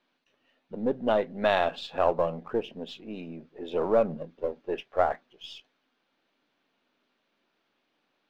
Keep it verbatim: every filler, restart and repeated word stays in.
The midnight mass held on Christmas Eve is a remnant of this practice.